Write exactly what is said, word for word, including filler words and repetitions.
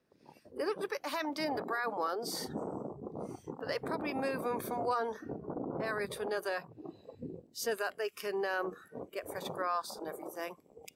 They looked a bit hemmed in, the brown ones, but they probably move them from one area to another so that they can um, get fresh grass and everything.